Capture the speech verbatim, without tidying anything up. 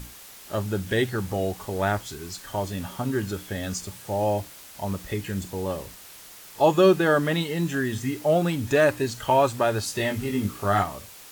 of the Baker Bowl collapses, causing hundreds of fans to fall on the patrons below. Although there are many injuries, the only death is caused by the stampeding crowd.